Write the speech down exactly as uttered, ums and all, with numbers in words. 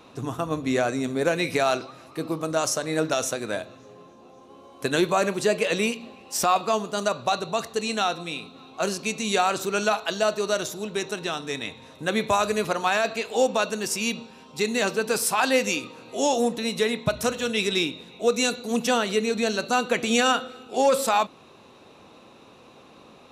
तमाम अंबिया दी। मेरा नहीं ख्याल कि कोई बंदा आसानी नाल दस सकदा है। तो नबी पाक ने पूछा कि अली साबका उम्मतां दा बदबख्त तरीन आदमी, अर्ज़ की थी या रसूल अल्लाह, अल्लाह ते उहदा रसूल बेहतर जानते हैं। नबी पाक ने फरमाया कि वह बदनसीब जिन्हें हज़रत साले दी वो ऊँटनी जी पत्थर चो निकली, वो कूंचां यानी वो लत्तां कटियां, वो साब